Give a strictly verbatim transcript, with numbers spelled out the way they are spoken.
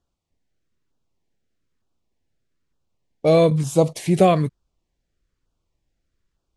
اه بالظبط، في طعم.